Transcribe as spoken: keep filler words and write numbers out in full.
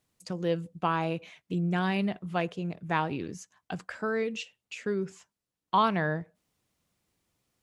to live by the nine Viking values of courage, truth, honor,